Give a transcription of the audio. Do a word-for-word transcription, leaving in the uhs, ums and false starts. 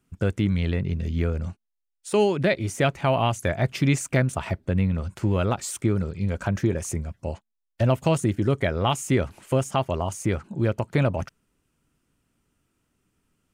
thirty million in a year. No? So that itself tells us that actually scams are happening no, to a large scale no, in a country like Singapore. And of course, if you look at last year, first half of last year, we are talking about